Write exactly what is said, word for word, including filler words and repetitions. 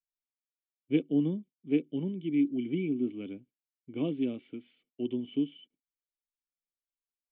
Ve onu ve onun gibi ulvi yıldızları, gaz yağsız, odunsuz,